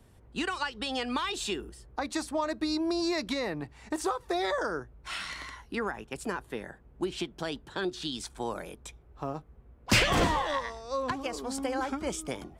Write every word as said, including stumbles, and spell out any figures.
You don't like being in my shoes. I just want to be me again. It's not fair. You're right, it's not fair. We should play punchies for it. Huh? I guess we'll stay like this then.